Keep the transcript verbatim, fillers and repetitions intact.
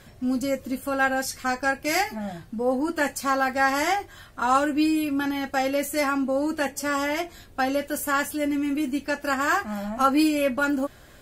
मुझे त्रिफला रस खा करके बहुत अच्छा लगा है। और भी मैंने पहले से हम बहुत अच्छा है, पहले तो सांस लेने में भी दिक्कत रहा, अभी ये बंद हो